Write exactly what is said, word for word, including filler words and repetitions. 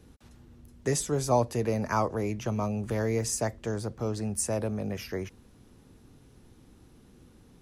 This resulted in outrage among various sectors opposing said administration.